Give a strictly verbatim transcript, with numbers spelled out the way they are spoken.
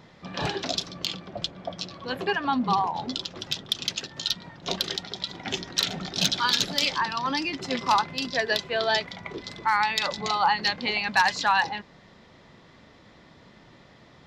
Let's go to Mumble. Honestly, I don't want to get too cocky because I feel like I will end up hitting a bad shot and